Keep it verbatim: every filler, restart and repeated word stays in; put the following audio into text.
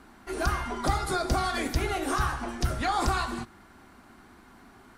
Come to the party. Feeling hot. You're hot.